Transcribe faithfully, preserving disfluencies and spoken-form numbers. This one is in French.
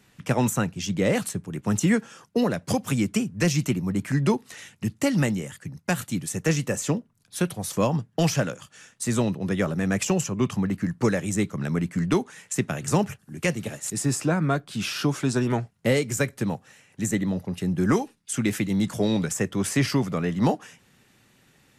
quarante-cinq gigahertz, pour les pointilleux, ont la propriété d'agiter les molécules d'eau de telle manière qu'une partie de cette agitation se transforme en chaleur. Ces ondes ont d'ailleurs la même action sur d'autres molécules polarisées comme la molécule d'eau. C'est par exemple le cas des graisses. Et c'est cela, Mac, qui chauffe les aliments? Exactement. Les aliments contiennent de l'eau. Sous l'effet des micro-ondes, cette eau s'échauffe dans l'aliment